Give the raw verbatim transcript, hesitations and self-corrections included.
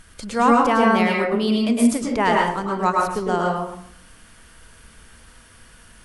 To drop down there would mean instant death on the rocks below.